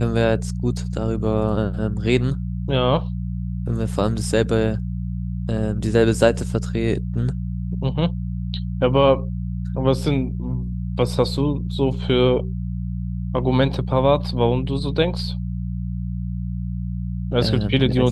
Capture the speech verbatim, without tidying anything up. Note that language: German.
Können wir jetzt gut darüber ähm, reden, Ja, wenn wir vor allem dasselbe, ähm, dieselbe Seite vertreten. mhm. Aber was sind, was hast du so für Argumente parat, warum du so denkst? Weil es gibt Ähm, viele, die ja,